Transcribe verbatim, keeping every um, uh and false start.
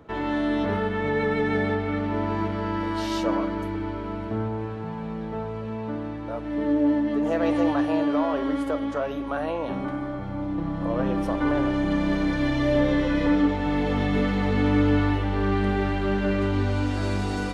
Sharp. Nope. Didn't have anything in my hand at all. He reached up and tried to eat my hand. Oh, they had something in it.